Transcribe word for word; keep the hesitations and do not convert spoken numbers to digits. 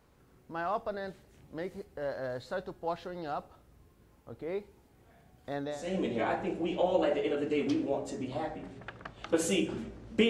My opponent make uh, uh, start to posturing up, okay? And then same in here. I think we all, at the end of the day, we want to be happy. But see,